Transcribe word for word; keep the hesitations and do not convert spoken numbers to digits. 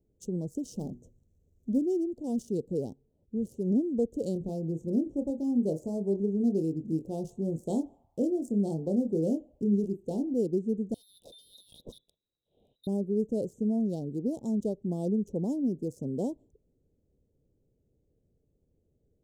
açılması şart. Dönelim Karşıyaka'ya. Rusya'nın Batı emperyalizminin propaganda salvolarına verebildiği karşılığınsa en azından bana göre incelikten ve beceriden Margarita Simonyan gibi ancak malum çomar medyasında